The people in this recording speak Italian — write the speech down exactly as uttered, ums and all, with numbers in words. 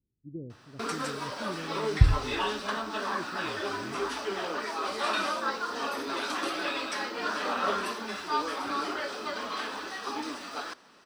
diversi da quelli